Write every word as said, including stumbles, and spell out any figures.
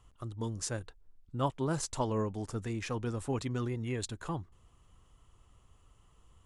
And Mung said, "Not less tolerable to thee shall be the forty million years to come."